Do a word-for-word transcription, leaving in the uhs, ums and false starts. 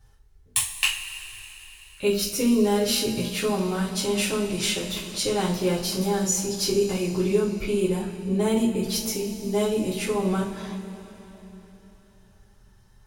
Ekiti narishi ekyoma ky'enshonda ishatu ky'erangi ya kinyaatsi kiri ahaiguru y'omupiira nari ekiti nari ekyoma